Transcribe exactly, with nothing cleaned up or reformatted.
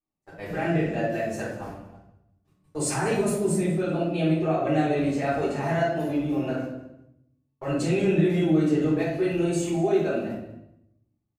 Branded ગાદલાની સરખામણીમાં. તો સારી વસ્તુ સ્લીપવેલ કંપનીએ મિત્રો આ બનાવેલી છે. આ કોઈ જાહેરાતનો વિડિયો નથી, પણ જેન્યુઇન રિવ્યુ હોય છે. જો બેક પેઇનનો ઇશ્યુ હોય તમને